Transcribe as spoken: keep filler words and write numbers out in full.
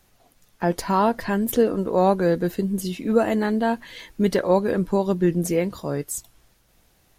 Altar, Kanzel und Orgel befinden sich übereinander, mit der Orgelempore bilden sie ein Kreuz.